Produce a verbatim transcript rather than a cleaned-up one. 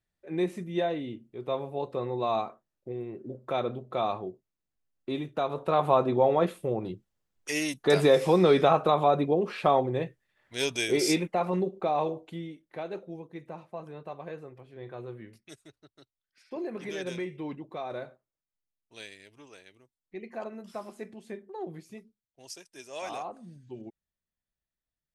Nesse dia aí, eu tava voltando lá com o cara do carro. Ele tava travado igual um iPhone. Quer Eita, dizer, iPhone não, ele tava travado igual um Xiaomi, né? meu E- Deus. Ele tava no carro que cada curva que ele tava fazendo, eu tava rezando pra chegar em casa vivo. Tu lembra Que que ele era doideira. meio doido, o cara? Lembro, lembro. Aquele cara não tava cem por cento não, vice. Com certeza. Olha, Tá doido.